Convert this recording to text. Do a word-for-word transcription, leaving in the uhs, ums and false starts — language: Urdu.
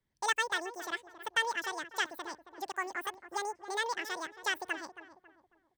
علاقائی تعلیم کی شرح ستانوے اشاریہ چار فیصد ہے، جو کہ قومی اوسط یعنی ننانوے اشاریہ چار سے کم ہے۔